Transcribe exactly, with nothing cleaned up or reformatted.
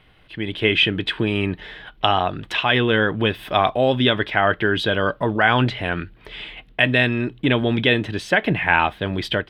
communication between um, Tyler with uh, all the other characters that are around him. And then, you know, when we get into the second half and we start